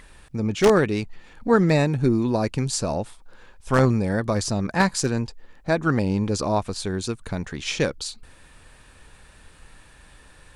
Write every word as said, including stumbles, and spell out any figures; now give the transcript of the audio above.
The majority were men who, like himself, thrown there by some accident, had remained as officers of country ships.